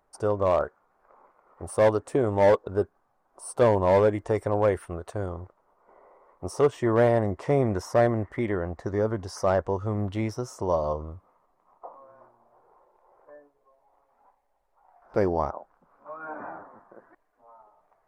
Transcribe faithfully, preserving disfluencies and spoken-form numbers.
still dark, and saw the tomb, all, the stone already taken away from the tomb. And so she ran and came to Simon Peter and to the other disciple whom Jesus loved. Say wow.